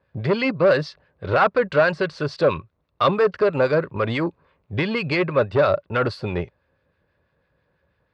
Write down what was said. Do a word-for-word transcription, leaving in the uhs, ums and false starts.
Delhi bus rapid transit system Ambedkar Nagar మరియు Delhi gate మధ్య నడుస్తుంది.